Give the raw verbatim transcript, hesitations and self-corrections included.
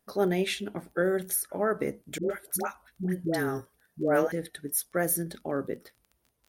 Inclination of Earth's orbit drifts up and down relative to its present orbit.